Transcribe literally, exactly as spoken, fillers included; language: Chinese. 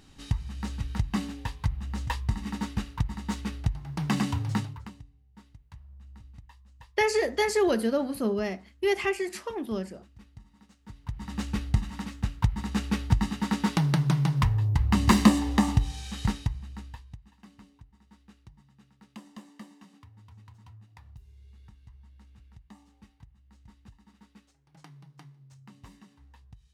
但是但是我觉得无所谓，因为他是创作者。